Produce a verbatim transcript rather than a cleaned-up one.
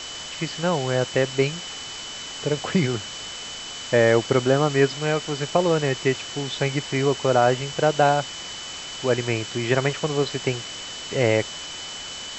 Difícil não, é até bem tranquilo. É, o problema mesmo é o que você falou, né? Ter tipo o sangue frio, a coragem pra dar o alimento. E geralmente quando você tem é,